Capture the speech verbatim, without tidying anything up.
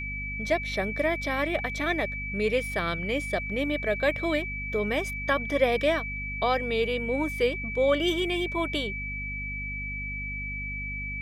जब शंकराचार्य अचानक मेरे सामने सपने में प्रकट हुए तो मैं स्तब्ध रह गया और मेरे मुंह से बोली ही नहीं फूटी।